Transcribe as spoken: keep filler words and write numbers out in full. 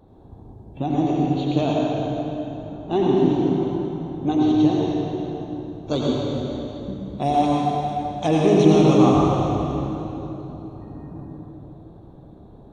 كان هذا إشكال. أنت من إشكال؟ طيب آه البنت والبراء